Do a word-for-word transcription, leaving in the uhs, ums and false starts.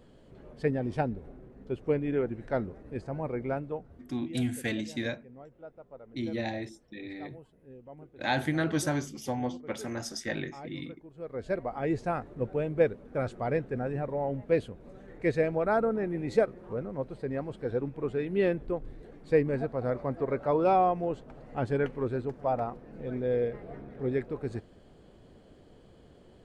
señalizando. Entonces pueden ir a verificarlo. Estamos arreglando tu infelicidad y ya este Estamos, eh, vamos a al final pues sabes, somos personas sociales hay y un recurso de reserva, ahí está, lo pueden ver, transparente, nadie ha robado un peso. Que se demoraron en iniciar, bueno, nosotros teníamos que hacer un procedimiento, seis meses para saber cuánto recaudábamos, hacer el proceso para el eh, proyecto que se